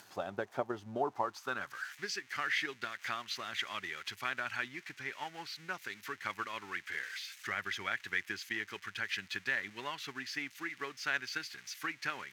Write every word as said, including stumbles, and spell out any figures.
plan that covers more parts than ever. Visit carshield.com slash audio to find out how you could pay almost nothing for covered auto repairs. Drivers who activate this vehicle protection today will also receive free roadside assistance, free towing,